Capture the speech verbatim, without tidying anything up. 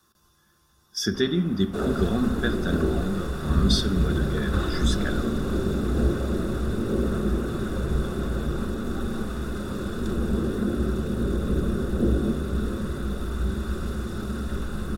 C'était l'une des plus grandes pertes allemandes en un seul mois de guerre jusqu'alors.